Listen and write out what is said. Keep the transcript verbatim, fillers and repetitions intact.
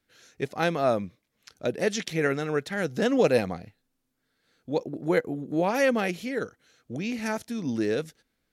If I'm um, an educator and then I retire, then what am I? What, where, why am I here? We have to live